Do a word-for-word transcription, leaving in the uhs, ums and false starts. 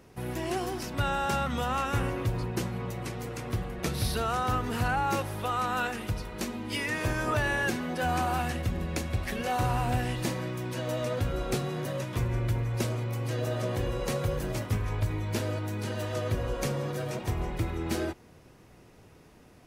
Fills my mind, somehow find you and I collide.